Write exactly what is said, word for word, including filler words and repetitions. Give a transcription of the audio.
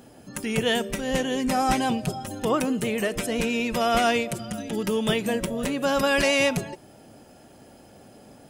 திறப்பெரு ஞானம் பொருந்திடச் செய்வாய் புதுமைகள் புரிபவளே